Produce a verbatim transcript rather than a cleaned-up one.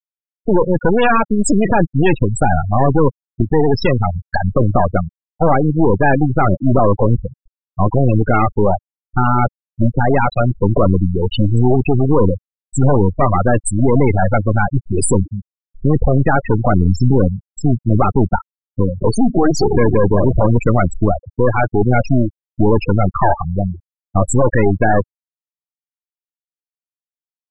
我我可能让他第一次去看职业拳赛啊，然后就也被那个现场感动到这样。后来一夫有在路上有遇到了工人，然后工人就跟他说，他离开鸭川拳馆的理由其实就是为了之后有办法在职业擂台上跟他一决胜负，因为同一家拳馆的是不能是没办法对打，对，都是规则，对对对，是同一个拳馆出来的，所以他决定要去别的拳馆靠行这样子，然后之后可以在